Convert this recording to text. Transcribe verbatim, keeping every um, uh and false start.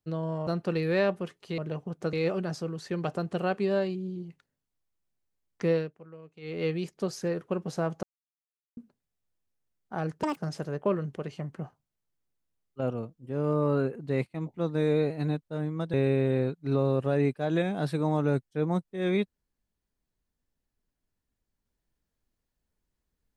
no tanto la idea porque les gusta que es una solución bastante rápida y que por lo que he visto se- el cuerpo se adapta al cáncer de colon, por ejemplo. Claro, yo de de ejemplo de en esta misma de los radicales, así como los extremos que he visto,